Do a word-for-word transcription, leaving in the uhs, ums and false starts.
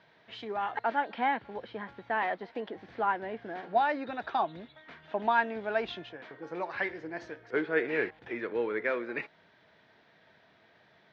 you up. I don't care for what she has to say, I just think it's a sly movement. Why are you going to come for my new relationship? There's a lot of haters in Essex. Who's hating you? He's at war with the girls, isn't he?